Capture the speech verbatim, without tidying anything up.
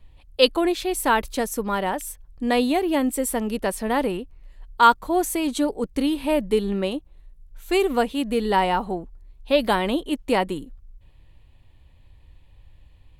एकोणीसशे साठच्या सुमारास नय्यर यांचे संगीत असणारे 'आँखों से जो उतरी है दिल में, फिर वही दिल लाया हूँ' हे गाणे इत्यादी.